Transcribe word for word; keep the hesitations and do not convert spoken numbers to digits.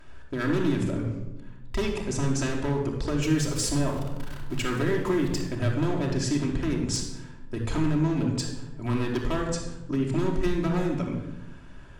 There are many of them. Take, as an example, the pleasures of smell, which are very great and have no antecedent pains. They come in a moment, and when they depart, leave no pain behind them.